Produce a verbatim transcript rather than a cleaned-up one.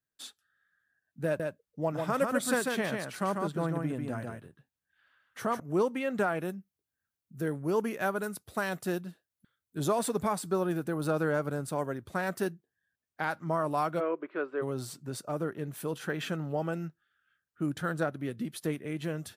that that one hundred percent chance Trump is going to be indicted. Trump will be indicted. There will be evidence planted. There's also the possibility that there was other evidence already planted at Mar-a-Lago because there was this other infiltration woman who turns out to be a deep state agent